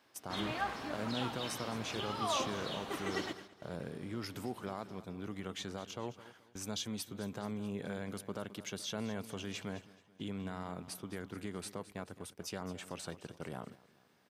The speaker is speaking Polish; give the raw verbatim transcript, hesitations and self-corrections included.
stanu. No i to staramy się robić od już dwóch lat, bo ten drugi rok się zaczął. Z naszymi studentami gospodarki przestrzennej otworzyliśmy im na studiach drugiego stopnia taką specjalność foresight terytorialny.